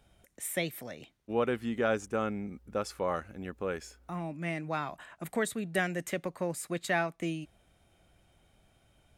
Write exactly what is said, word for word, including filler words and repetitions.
safely. What have you guys done thus far in your place? Oh, man, wow. Of course, we've done the typical switch out the